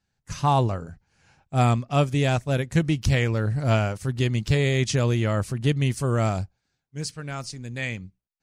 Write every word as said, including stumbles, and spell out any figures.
Collar um, of The Athletic. Could be Kaler. Uh, forgive me, K A H L E R. Forgive me for uh, mispronouncing the name.